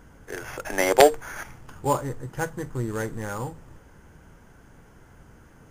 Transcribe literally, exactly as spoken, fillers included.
is enabled? Well, it, technically right now,